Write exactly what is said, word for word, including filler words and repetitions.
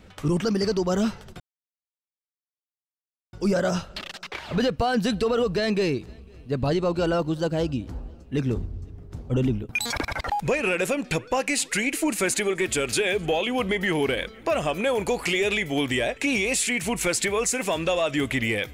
रोटला मिलेगा दोबारा? ओ यारा, अबे जब पाँच अक्टूबर को गैंग गए, जब भाजी पाव के अलावा कुछ ना खाएगी। लिख लो, ऑर्डर लिख लो। भाई रेड एफ एम ठप्पा के स्ट्रीट फूड फेस्टिवल के चर्चे बॉलीवुड में भी हो रहे हैं, पर हमने उनको क्लियरली बोल दिया है कि ये स्ट्रीट फूड फेस्टिवल सिर्फ अहमदाबादियों के लिए है।